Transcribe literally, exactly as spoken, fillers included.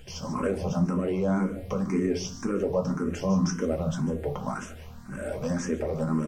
Som Alejo Santa Maria per aquelles tres o quatre cançons que van ser molt populars. Eh, ben ser per